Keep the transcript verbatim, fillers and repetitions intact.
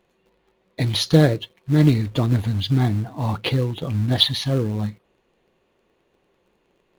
Instead, many of Donovan's men are killed unnecessarily.